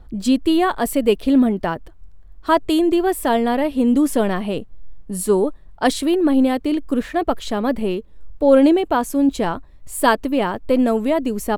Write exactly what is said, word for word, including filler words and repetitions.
जितिया असे देखील म्हणतात, हा तीन दिवस चालणारा हिंदू सण आहे, जो अश्विन महिन्यातील कृष्ण पक्षामध्ये पौर्णिमेपासूनच्या सातव्या ते नवव्या दिवसापर्यंत चालतो.